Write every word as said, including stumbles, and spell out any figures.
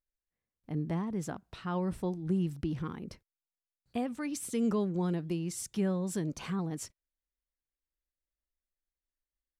And that is a powerful leave behind. Every single one of these skills and talents